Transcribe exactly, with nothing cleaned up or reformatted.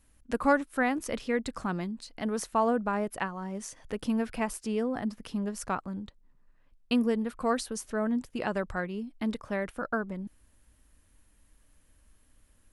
The court of France adhered to Clement and was followed by its allies, the King of Castile and the King of Scotland. England, of course, was thrown into the other party and declared for Urban.